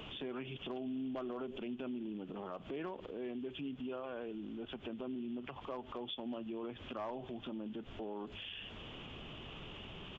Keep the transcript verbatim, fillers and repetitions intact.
se registró un valor de treinta milímetros, ¿verdad? Pero eh, en definitiva el de setenta milímetros causó mayor estrago justamente por